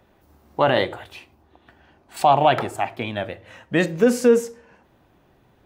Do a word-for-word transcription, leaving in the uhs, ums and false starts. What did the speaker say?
وەرە یەکارچی فەڕاکی ساحکەینەوێ. This is